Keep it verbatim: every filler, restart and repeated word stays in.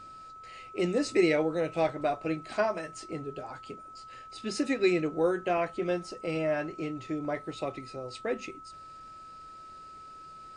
In this video, we're going to talk about putting comments into documents, specifically into Word documents and into Microsoft Excel spreadsheets.